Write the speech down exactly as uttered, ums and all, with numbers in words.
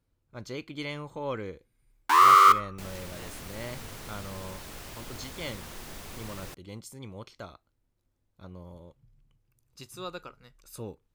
まあ、ジェイク・ギレンホール主演の映画ですね。あの本当事件にもなって現実にも起きたあの実話だからね。そう